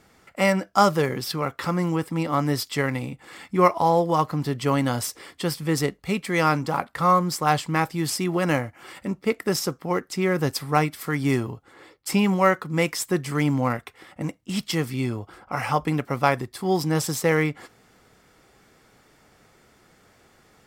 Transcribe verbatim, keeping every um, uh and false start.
and others who are coming with me on this journey. You are all welcome to join us. Just visit patreon.com slash Matthew C. Winner and pick the support tier that's right for you. Teamwork makes the dream work, and each of you are helping to provide the tools necessary